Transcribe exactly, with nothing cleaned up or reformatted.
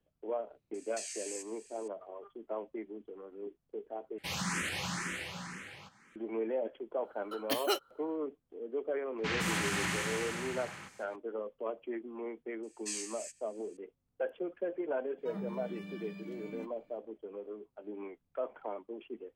ဝဒေတာဆရာလည်းမျိုးဆောင်အောင်စုတောင်းပေးဖို့ကျွန်တော်တို့စကားပေးလူမျိုးလည်းအထူးကောက်ခံပြီးတော့အခုဒုက္ခရောက်နေတဲ့ဒီလိုကျွန်တော်မိလာဆံပြီးတော့တွားကျွေးမွေးပေးဖို့ကူညီမှစဖို့လေတချို့ထက်စီလာတဲ့ဆရာမတွေရှိတယ်ဒီလိုမျိုးမှစဖို့ကျွန်တော်တို့အလူမျိုးကောက်ခံဖို့ရှိတယ်